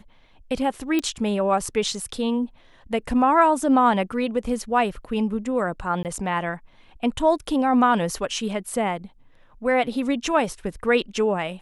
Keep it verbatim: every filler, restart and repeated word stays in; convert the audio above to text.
It hath reached me, O auspicious king, that Kamar al-Zaman agreed with his wife Queen Budur upon this matter, and told King Armanus what she had said, whereat he rejoiced with great joy.